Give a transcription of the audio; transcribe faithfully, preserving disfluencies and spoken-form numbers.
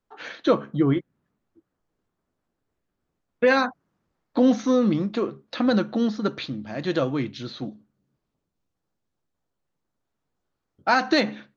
就有一对啊，公司名就他们的公司的品牌就叫未知数啊，对